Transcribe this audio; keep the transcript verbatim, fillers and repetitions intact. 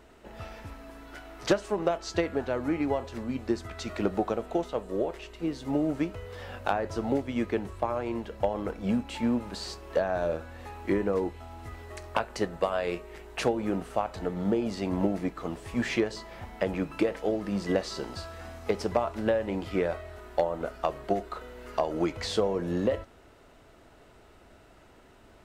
Just from that statement, I really want to read this particular book. And of course, I've watched his movie. Uh, it's a movie you can find on YouTube, uh, you know, acted by Chow Yun-fat, an amazing movie, Confucius, and you get all these lessons. It's about learning here on a book a week. So let